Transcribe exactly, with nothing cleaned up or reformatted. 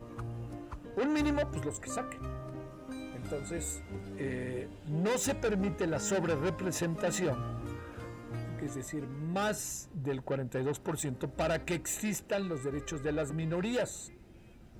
Un mínimo, pues los que saquen. Entonces, eh, no se permite la sobrerepresentación, es decir, más del cuarenta y dos por ciento, para que existan los derechos de las minorías.